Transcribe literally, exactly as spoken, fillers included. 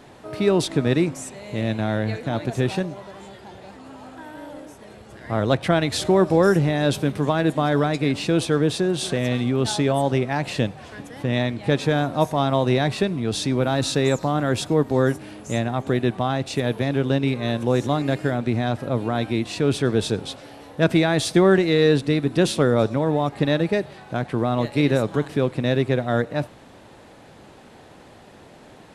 Appeals Committee in our competition. Our electronic scoreboard has been provided by Rygate Show Services, and you will see all the action and catch up on all the action. You'll see what I say up on our scoreboard, and operated by Chad Vanderlinde and Lloyd Longnecker on behalf of Rygate Show Services. F E I steward is David Disler of Norwalk, Connecticut. Doctor Ronald Gata of Brookfield, Connecticut, our F